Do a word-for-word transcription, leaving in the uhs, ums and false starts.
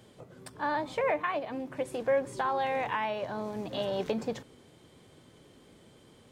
Uh, sure. Hi, I'm Chrissy Bergstaller. I own a vintage